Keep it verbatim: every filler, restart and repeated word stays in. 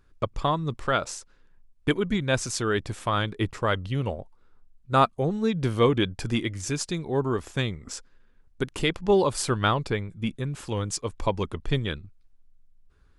upon the press, it would be necessary to find a tribunal, not only devoted to the existing order of things, but capable of surmounting the influence of public opinion.